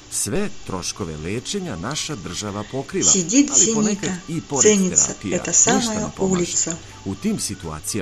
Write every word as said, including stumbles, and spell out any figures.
Sve troškove lečenja naša država pokriva, ali ponekad i pored terapija ništa ne pomaže. U tim situacijama